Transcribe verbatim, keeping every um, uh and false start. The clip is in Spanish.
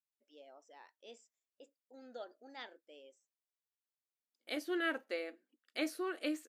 pie, o sea, es, es un don, un arte es. Es un arte, es un, es,